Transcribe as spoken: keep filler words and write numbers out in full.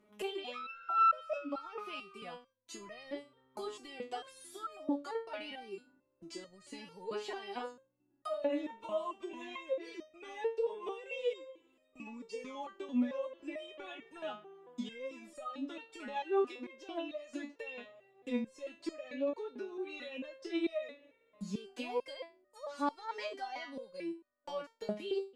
किन्हें ऑटो से बाहर फेंक दिया। चुड़ैल कुछ देर तक सुन्न होकर पड़ी रही। जब उसे होश आया, अरे बाप रे, मैं तो मरी, मुझे ऑटो में अब नहीं बैठना। ये इंसान तो चुड़ैलों की भी जान ले सकते हैं, इनसे चुड़ैलों को दूर ही रहना चाहिए। ये कहकर वो हवा में गायब हो गई और तभी